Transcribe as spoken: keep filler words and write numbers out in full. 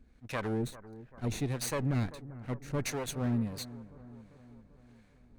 Caderousse, I should have said not. How treacherous wine is!